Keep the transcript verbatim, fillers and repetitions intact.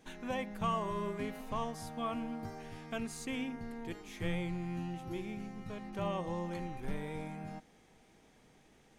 They call thee false one, and seek to change me, but all in vain.